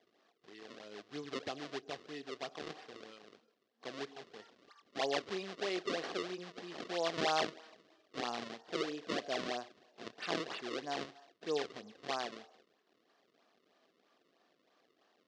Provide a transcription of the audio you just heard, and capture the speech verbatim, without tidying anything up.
Et euh, Dieu vous a permis de passer des vacances euh, comme les Français. Mawaping kay plasing tisuan lam nam kay katana kan chue nan jo pen kwan